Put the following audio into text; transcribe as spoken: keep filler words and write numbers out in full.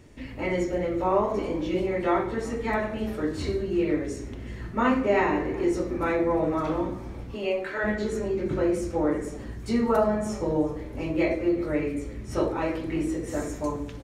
and has been involved in Junior Doctors Academy for two years. My dad is my role model. He encourages me to play sports, do well in school, and get good grades so I can be successful.